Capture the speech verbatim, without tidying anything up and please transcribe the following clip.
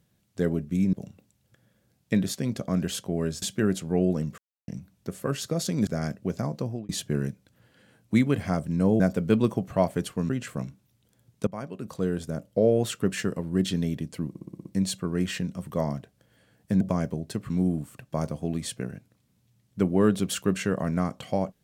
there would be no. And this thing to underscore is the Spirit's role in preaching. The first discussing is that without the Holy Spirit, we would have no that the biblical prophets were preached from. The Bible declares that all Scripture originated through inspiration of God in the Bible to be moved by the Holy Spirit. The words of Scripture are not taught